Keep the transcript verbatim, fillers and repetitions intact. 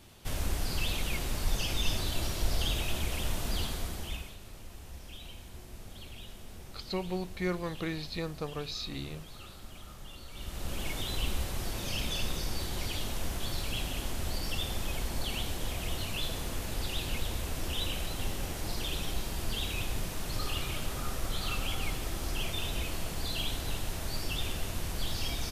Кто был первым президентом России?